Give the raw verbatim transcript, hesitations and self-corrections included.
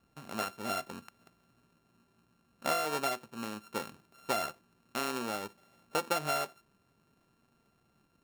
And that's what happened. Now we'll go back to the main screen. So, anyway, hope that helped.